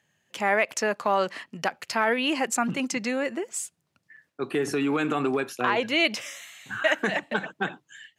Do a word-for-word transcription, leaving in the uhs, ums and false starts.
character called Daktari had something to do with this? Okay, so you went on the website. I did.